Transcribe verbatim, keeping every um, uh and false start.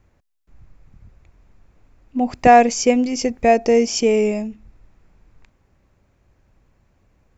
мухтар семьдесят пятая серия